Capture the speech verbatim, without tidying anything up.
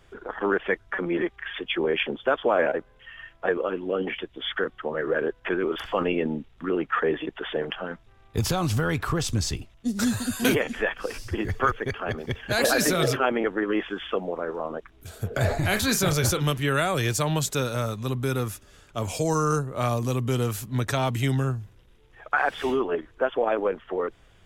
horrific comedic situations. That's why I, I, I lunged at the script when I read it, because it was funny and really crazy at the same time. It sounds very Christmassy. Yeah, exactly. It's perfect timing. Actually, I think sounds... the timing of release is somewhat ironic. Actually, it sounds like something up your alley. It's almost a, a little bit of, of horror, a little bit of macabre humor. Absolutely. That's why I went for it.